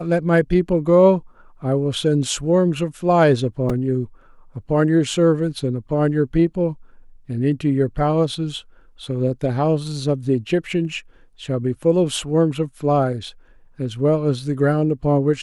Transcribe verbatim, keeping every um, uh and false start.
let my people go, I will send swarms of flies upon you, upon your servants and upon your people, and into your palaces, so that the houses of the Egyptians shall be full of swarms of flies, as well as the ground upon which